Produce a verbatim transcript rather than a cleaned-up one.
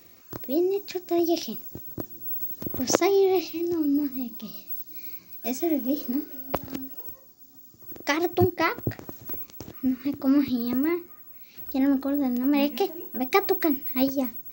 Bien hecho traje. Pues hay relleno, no sé qué. Es el gris, ¿no? Cartoon Cat. No sé cómo se llama. Ya no me acuerdo del nombre. ¿Es que? Becatucan. Ahí ya.